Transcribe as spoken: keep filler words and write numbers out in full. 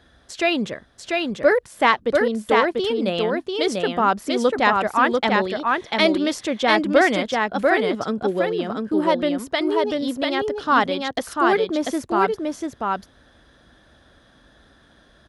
Stranger, stranger. Bert sat between Bert Dorothy, between and Nan. Dorothy and Mister Nan. Bobbsey Mister looked Bobbsey after Aunt, looked Emily, after Aunt Emily, and Mister Jack and Burnett, Jack a friend Burnett, of Uncle William, Uncle who had been spending had been the evening at the cottage, at the escorted cottage, Missus Bobbsey. Missus Bobbsey.